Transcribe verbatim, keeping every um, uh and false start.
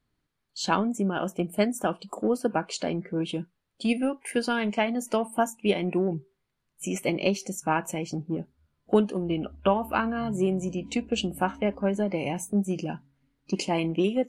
Schauen Sie mal aus dem Fenster auf die große Backsteinkirche. Die wirkt für so ein kleines Dorf fast wie ein Dom. Sie ist ein echtes Wahrzeichen hier. Rund um den Dorfanger sehen Sie die typischen Fachwerkhäuser der ersten Siedler. Die kleinen Wege